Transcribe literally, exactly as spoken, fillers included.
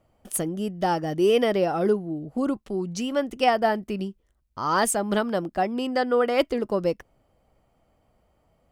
ಸಂಗೀತ್‌ದಾಗ್ ಅದೇನರೇ ಅಳುವು, ಹುರುಪು, ಜೀವಂತಿಕೆ ಅದ ಅಂತೀನಿ. ಆ ಸಂಭ್ರಮ್ ನಮ್ ಕಣ್ನಿಂದ ನೋಡೇ ತಿಳಕೋಬೇಕ್.